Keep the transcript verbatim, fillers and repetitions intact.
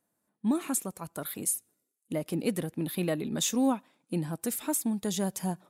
ما حصلت على الترخيص، لكن قدرت من خلال المشروع إنها تفحص منتجاتها